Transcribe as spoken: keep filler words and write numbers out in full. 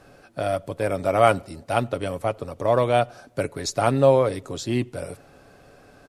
eh, poter andare avanti. Intanto abbiamo fatto una proroga per quest'anno e così per